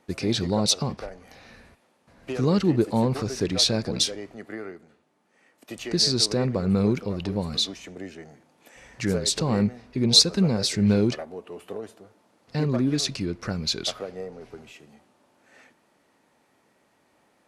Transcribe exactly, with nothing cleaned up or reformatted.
Indicate lights up. The light will be on for thirty seconds. This is a standby mode of the device. During this time, you can set the Nest remote and leave the secured premises.